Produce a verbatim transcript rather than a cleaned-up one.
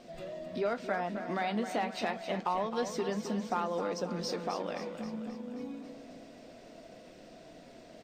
Your friend, Miranda Zakchak, and all of the students and followers of Mister Fowler.